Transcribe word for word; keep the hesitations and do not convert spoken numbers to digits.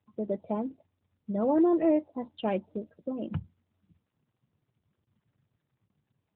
After the tenth, no one on Earth has tried to explain.